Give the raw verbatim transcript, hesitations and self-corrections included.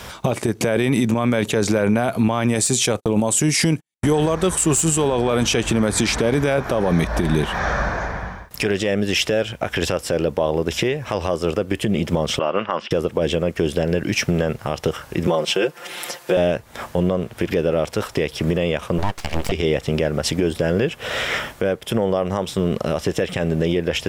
Atletlərin idman mərkəzlərinə maneəsiz çatdırılması üçün yollarda xüsusi zolaqların çəkilməsi işləri də davam etdirilir. Görəcəyimiz işlər akkreditasiya ilə bağlıdır ki, hal-hazırda bütün idmançıların, hansı ki Azərbaycana gözlənilir üç mindən artıq idmançı və ondan bir qədər artıq, deyək ki, minə yaxın heyətin gəlməsi gözlənilir və bütün onların hamısının Atletlər kəndində yerləşdirilməsi